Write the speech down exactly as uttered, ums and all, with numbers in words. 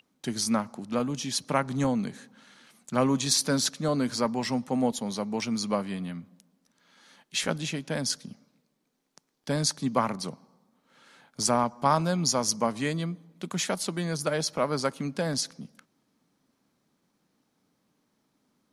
tych znaków, dla ludzi spragnionych, dla ludzi stęsknionych za Bożą pomocą, za Bożym zbawieniem. I świat dzisiaj tęskni. Tęskni bardzo. Za Panem, za zbawieniem, tylko świat sobie nie zdaje sprawy, za kim tęskni.